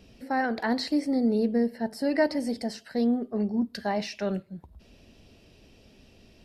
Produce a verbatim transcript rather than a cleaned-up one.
und anschließenden Nebel verzögerte sich das Springen um gut drei Stunden.